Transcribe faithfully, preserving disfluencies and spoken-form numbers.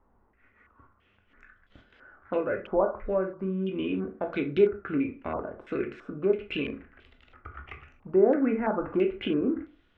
All right, what was the name? Okay, get clean. All right, so it's get clean. There we have a get clean.